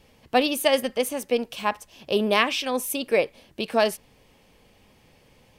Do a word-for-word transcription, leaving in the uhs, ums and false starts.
But he says that this has been kept a national secret because